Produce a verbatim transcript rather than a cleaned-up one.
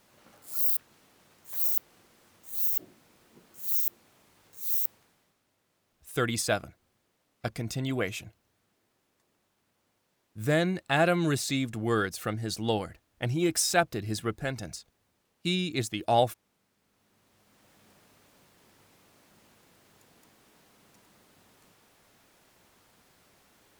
thirty-seven. A continuation. Then Adam received words from his Lord, and he accepted his repentance. He is the all.